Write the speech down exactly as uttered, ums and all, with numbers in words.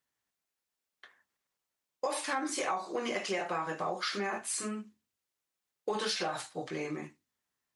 Oft haben sie auch unerklärbare Bauchschmerzen oder Schlafprobleme.